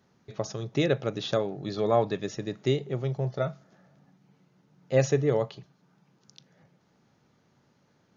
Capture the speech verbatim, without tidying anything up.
equação inteira para deixar o, isolar o D V C dt, eu vou encontrar essa E D O aqui.